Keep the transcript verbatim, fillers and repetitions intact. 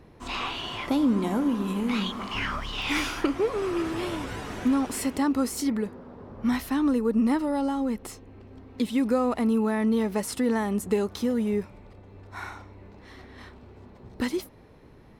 They know you. They know you. Non, c'est impossible. My family would never allow it. If you go anywhere near Vestrylands, they'll kill you. But if